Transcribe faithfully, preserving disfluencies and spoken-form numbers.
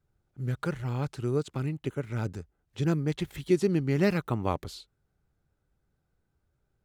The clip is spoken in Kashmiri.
مےٚ کٔر راتھ رٲژ پنٕنۍ ٹکٹ رد جناب۔ مےٚ چھےٚ فکر ز مےٚ میلیاہ رقم واپس۔